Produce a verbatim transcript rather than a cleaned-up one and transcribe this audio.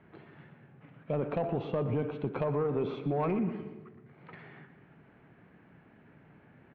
Got a couple subjects to cover this morning.